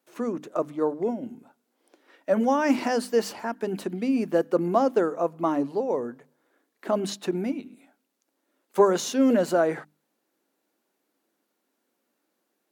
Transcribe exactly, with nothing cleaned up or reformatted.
fruit of your womb? And why has this happened to me, that the mother of my Lord comes to me? For as soon as I